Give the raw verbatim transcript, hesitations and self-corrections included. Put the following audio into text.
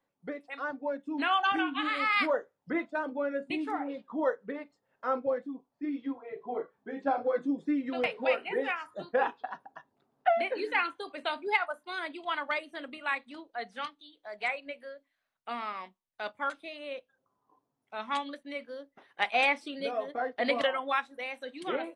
Bitch, I'm going to no, no, no, see you in court. Bitch, I'm going to see Detroit. you in court. Bitch, I'm going to see you in court. Bitch, I'm going to see you okay, in court. Wait, this sounds stupid. this, you sound stupid. So if you have a son, you want to raise him to be like you, a junkie, a gay nigga, um, a perkhead, a homeless nigga, a ashy nigga, no, a nigga all, that don't wash his ass. So you gonna